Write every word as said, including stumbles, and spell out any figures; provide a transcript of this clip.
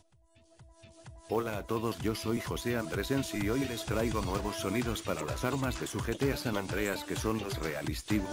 Hola a todos, yo soy José Andresensi y hoy les traigo nuevos sonidos para las armas de su G T A San Andreas que son los Realistic